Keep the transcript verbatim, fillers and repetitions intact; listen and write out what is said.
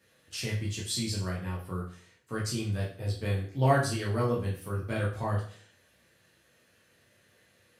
championship season right now for, for a team that has been largely irrelevant for the better part